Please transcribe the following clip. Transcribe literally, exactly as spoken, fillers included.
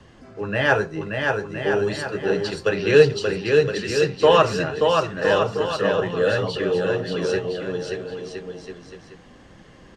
O nerd, o nerd, o estudante brilhante, brilhante, ele se torna, torna, é um profissional brilhante, ou um executivo, executivo, executivo.